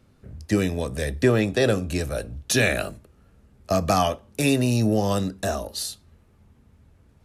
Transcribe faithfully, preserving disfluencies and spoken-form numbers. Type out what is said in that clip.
doing what they're doing. They don't give a damn about anyone else.